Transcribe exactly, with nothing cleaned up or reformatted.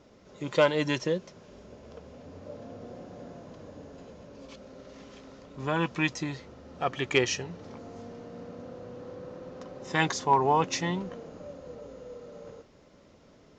you can edit it. Very pretty application. Thanks for watching.